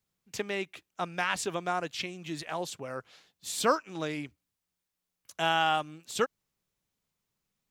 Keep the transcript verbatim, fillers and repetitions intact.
to make a massive amount of changes elsewhere. Certainly, um, certainly.